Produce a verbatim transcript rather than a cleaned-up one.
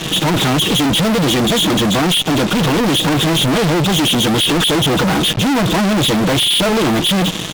Sometimes it's intended as investment advice, and the people in this podcast may hold positions in the stocks they talk about. You won't find anything based solely on a tip,